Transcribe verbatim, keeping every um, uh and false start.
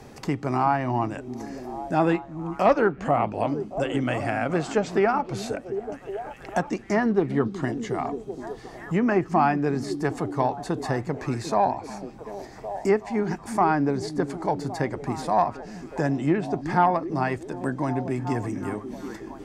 Keep an eye on it. Now, the other problem that you may have is just the opposite. At the end of your print job, you may find that it's difficult to take a piece off. If you find that it's difficult to take a piece off, then use the palette knife that we're going to be giving you.